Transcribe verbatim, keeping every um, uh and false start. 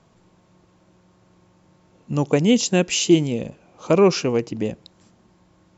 ну конечно общение хорошего тебе